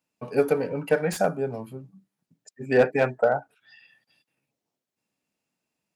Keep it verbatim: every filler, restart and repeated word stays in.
Eu também, eu não quero nem saber não, viu. Se vier tentar